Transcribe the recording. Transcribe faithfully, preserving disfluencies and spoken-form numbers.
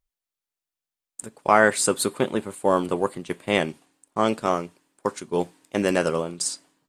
The choir subsequently performed the work in Japan, Hong Kong, Portugal, and the Netherlands.